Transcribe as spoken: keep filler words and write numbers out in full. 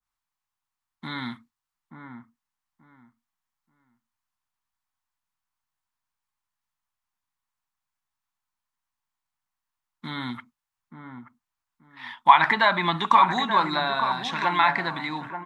امم. امم. امم. امم. امم. امم. وعلى كده بيمضيكوا عقود ولا شغال معاه كده باليوم؟